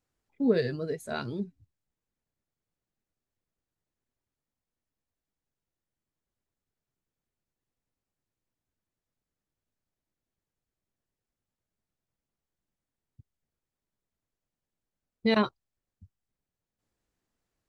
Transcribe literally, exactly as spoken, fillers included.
cool, muss ich sagen. Ja,